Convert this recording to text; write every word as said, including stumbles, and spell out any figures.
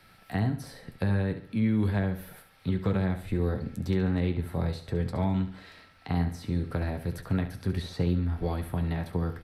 And uh, you have you gotta have your D L N A device turned on, and you gotta have it connected to the same Wi-Fi network